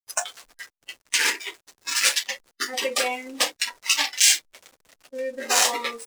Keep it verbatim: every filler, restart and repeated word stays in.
Up again through the bubbles.